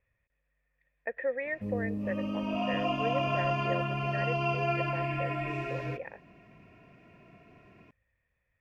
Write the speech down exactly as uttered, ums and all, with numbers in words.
A career Foreign Service officer, William Brownfield was United States Ambassador to Colombia.